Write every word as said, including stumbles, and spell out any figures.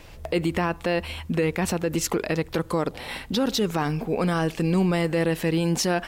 editate de casa de discul Electrocord. George Vancu, un alt nume de referință